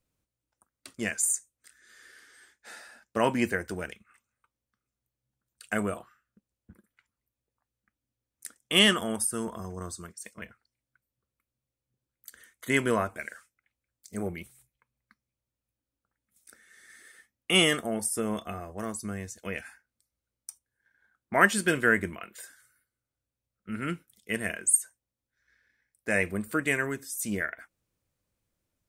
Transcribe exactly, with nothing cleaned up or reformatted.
Yes. But I'll be there at the wedding. I will. And also, uh, what else am I going to say? Oh, yeah. Today will be a lot better. It will be. And also, uh, what else am I going to say? Oh, yeah. March has been a very good month. Mm-hmm. It has. That I went for dinner with Sierra.